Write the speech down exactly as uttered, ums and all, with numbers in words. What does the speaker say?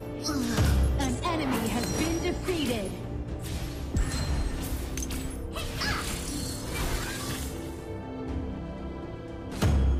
An enemy has been defeated.